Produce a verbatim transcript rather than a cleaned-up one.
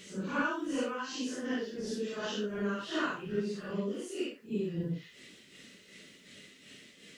The problem is that Rashi sometimes brings a discussion that are not shot. He brings a holistic even